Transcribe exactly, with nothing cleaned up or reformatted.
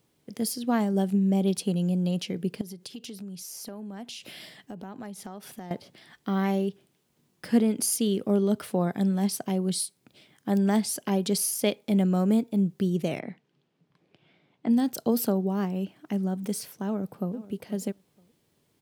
But this is why I love meditating in nature, because it teaches me so much about myself that I couldn't see or look for unless I was, unless I just sit in a moment and be there. And that's also why I love this flower quote, because it